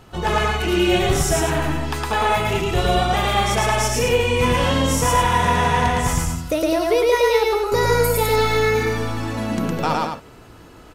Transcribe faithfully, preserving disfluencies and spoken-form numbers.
Da criança, para que todas as crianças tenham vida em abundância. Ah.